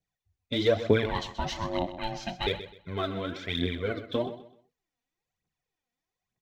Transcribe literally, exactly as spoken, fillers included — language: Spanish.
Ella fue esposa del príncipe Manuel Filiberto